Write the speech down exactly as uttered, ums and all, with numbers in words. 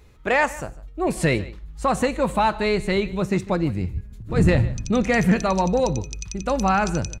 Pressa? Não sei. Só sei que o fato é esse aí que vocês podem ver. Pois é, não quer enfrentar o bobo? Então vaza.